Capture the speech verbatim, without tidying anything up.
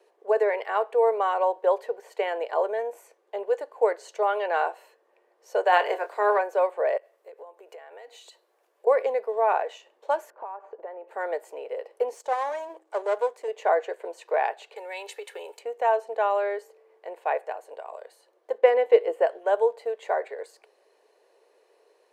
whether an outdoor model built to withstand the elements and with a cord strong enough so that if a car runs over it, it won't be damaged, or in a garage, plus cost of any permits needed. Installing a level two charger from scratch can range between two thousand dollars and five thousand dollars. The benefit is that level two chargers